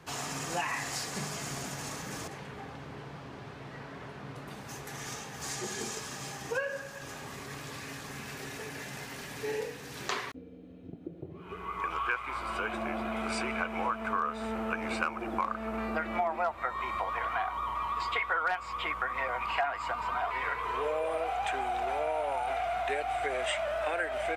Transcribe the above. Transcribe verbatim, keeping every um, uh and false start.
that. In the fifties and sixties, the sea had more tourists than Yosemite Park. There's more welfare people here now. It's cheaper, rent's cheaper here in County Cincinnati. Wall to wall, dead fish, one hundred fifty